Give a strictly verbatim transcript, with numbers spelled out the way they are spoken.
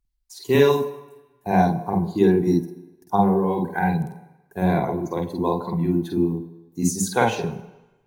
Scale. Um, I'm here with Conor Rogue, and uh, I would like to welcome you to this discussion.